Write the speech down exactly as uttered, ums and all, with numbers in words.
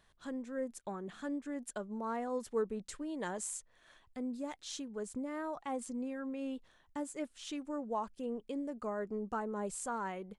Hundreds on hundreds of miles were between us, and yet she was now as near me as if she were walking in the garden by my side.